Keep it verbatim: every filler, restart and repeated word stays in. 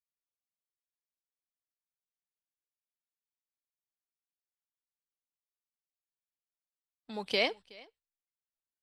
Como o quê?